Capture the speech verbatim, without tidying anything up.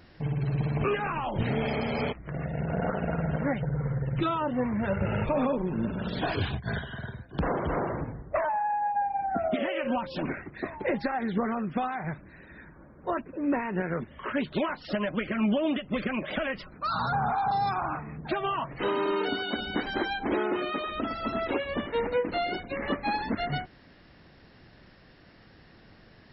No! Great God in heaven. Oh. You hit it, Watson. Its eyes were on fire. What manner of creature? Watson, if we can wound it, we can kill it. Ah! Come on!